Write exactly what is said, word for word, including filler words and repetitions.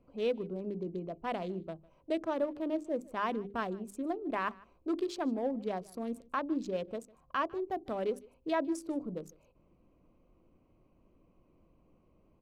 Rego, do M D B da Paraíba, declarou que é necessário o país se lembrar do que chamou de ações abjetas, atentatórias e absurdas